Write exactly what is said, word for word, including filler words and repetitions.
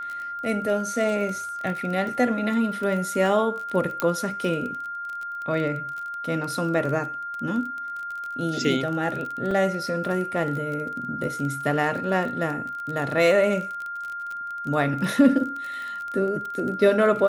Entonces, al final terminas influenciado por cosas que, oye, que no son verdad, ¿no? Y, y Sí, tomar la decisión radical de desinstalar la, la, las redes, bueno, tú, tú- yo no lo puedo